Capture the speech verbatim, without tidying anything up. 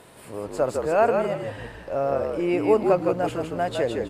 в царской армии, и он как бы наш начальник.